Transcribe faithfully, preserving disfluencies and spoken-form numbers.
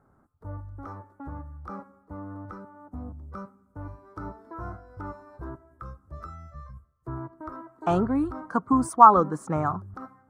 Angry, Kapu swallowed the snail.